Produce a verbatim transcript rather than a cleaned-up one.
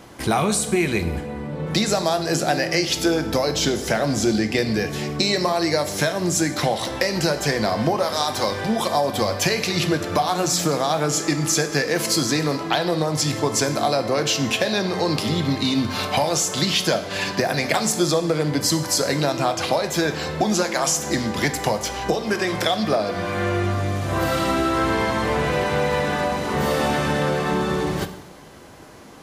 Klaus Behling. Dieser Mann ist eine echte deutsche Fernsehlegende. Ehemaliger Fernsehkoch, Entertainer, Moderator, Buchautor, täglich mit Bares für Rares im Z D F zu sehen und einundneunzig Prozent aller Deutschen kennen und lieben ihn. Horst Lichter, der einen ganz besonderen Bezug zu England hat, heute unser Gast im Britpod. Unbedingt dranbleiben.